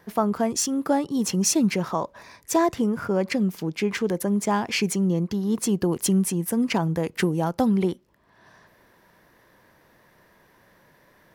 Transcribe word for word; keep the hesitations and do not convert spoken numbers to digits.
放宽新冠疫情限制后，家庭和政府支出的增加是今年第一季度经济增长的主要动力。